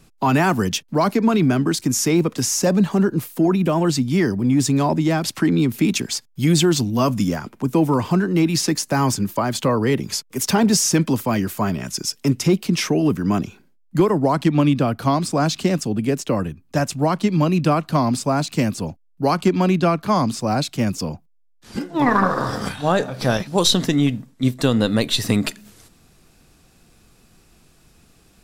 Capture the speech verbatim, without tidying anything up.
On average, Rocket Money members can save up to seven hundred forty dollars a year when using all the app's premium features. Users love the app with over one hundred eighty-six thousand five-star ratings. It's time to simplify your finances and take control of your money. Go to rocketmoney.com slash cancel to get started. That's rocketmoney.com slash cancel. rocketmoney.com slash cancel. Why? Okay. What's something you, you've done that makes you think,